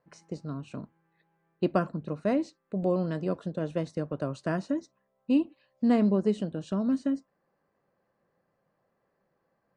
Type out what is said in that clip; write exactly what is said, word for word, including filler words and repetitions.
της νόσου. Υπάρχουν τροφές που μπορούν να διώξουν το ασβέστιο από τα οστά σας ή να εμποδίσουν το σώμα σας